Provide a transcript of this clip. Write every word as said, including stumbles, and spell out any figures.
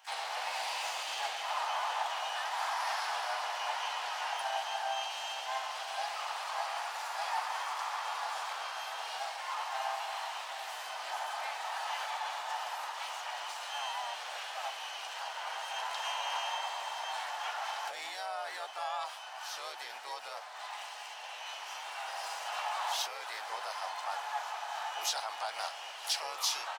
要搭十二点多的，十二点多的航班，不是航班啊，车次。